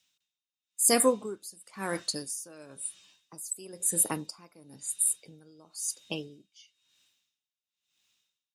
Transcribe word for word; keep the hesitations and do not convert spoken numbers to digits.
Several groups of characters serve as Felix's antagonists in "The Lost Age".